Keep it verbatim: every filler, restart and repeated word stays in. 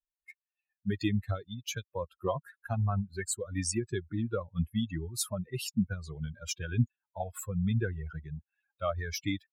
Mit dem K I-Chatbot Grok kann man sexualisierte Bilder und Videos von echten Personen erstellen, auch von Minderjährigen. Daher steht